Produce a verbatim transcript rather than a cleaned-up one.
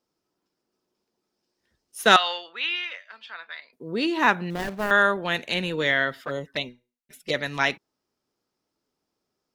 So we, I'm trying to think. We have never went anywhere for Thanksgiving. Like